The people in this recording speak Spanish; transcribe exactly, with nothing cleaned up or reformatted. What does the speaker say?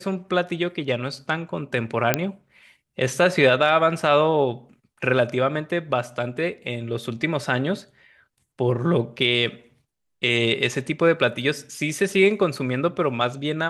un platillo que ya no es tan contemporáneo. Esta ciudad ha avanzado relativamente bastante en los últimos años, por lo que eh, ese tipo de platillos sí se siguen consumiendo, pero más bien a